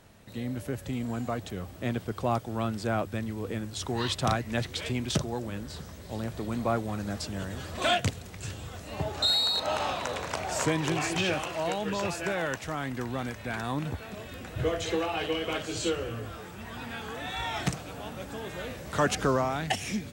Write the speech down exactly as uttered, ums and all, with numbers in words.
Game to fifteen, win by two. And if the clock runs out, then you will, and the score is tied, next team to score wins. Only have to win by one in that scenario. St. John Smith almost there, trying to run it down. Coach Karai going back to serve. Karch Karai.